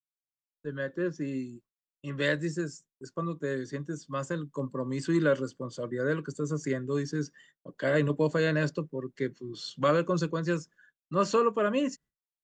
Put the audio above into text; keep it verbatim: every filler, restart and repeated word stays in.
te metes y en vez dices, es cuando te sientes más el compromiso y la responsabilidad de lo que estás haciendo, dices, ok, no puedo fallar en esto porque pues va a haber consecuencias, no solo para mí,